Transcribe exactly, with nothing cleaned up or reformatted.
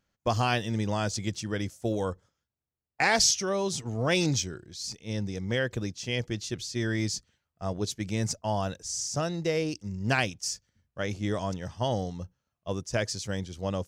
behind enemy lines to get you ready for Astros Rangers in the American League Championship Series, uh, which begins on Sunday night right here on your home of the Texas Rangers, one oh